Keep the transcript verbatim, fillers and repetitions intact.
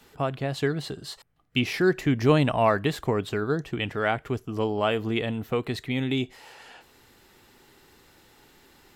podcast services. Be sure to join our Discord server to interact with the lively and focused community.